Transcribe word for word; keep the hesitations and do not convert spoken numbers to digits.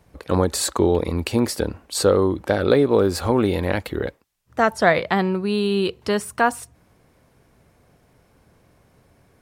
and went to school in Kingston. So that label is wholly inaccurate. That's right. And we discussed